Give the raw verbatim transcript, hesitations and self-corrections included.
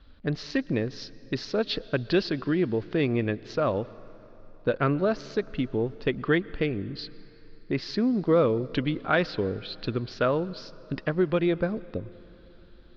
And sickness is such a disagreeable thing in itself that unless sick people take great pains, they soon grow to be eyesores to themselves and everybody about them.